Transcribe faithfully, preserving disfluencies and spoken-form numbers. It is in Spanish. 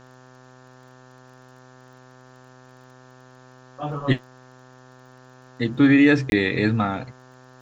¿Y, y tú dirías que es más,